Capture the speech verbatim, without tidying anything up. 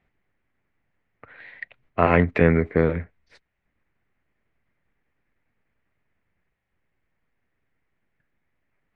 Ah, entendo, cara.